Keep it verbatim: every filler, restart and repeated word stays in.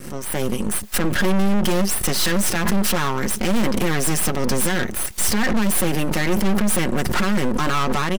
Full savings, from premium gifts to show-stopping flowers and irresistible desserts. Start by saving thirty-three percent with Prime on all body